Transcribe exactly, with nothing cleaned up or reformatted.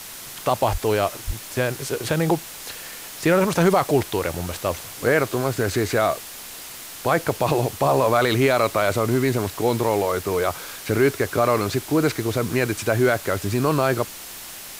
tapahtuu ja se, se, se niin kuin, siinä on semmoista hyvää kulttuuria mun mielestä taustalla. Ehdottomasti siis ja vaikka pallo, pallo välillä hierotaan ja se on hyvin semmoista kontrolloitua ja se rytke kadonnut, sitten kuitenkin kun sä mietit sitä hyökkäystä, niin siinä on aika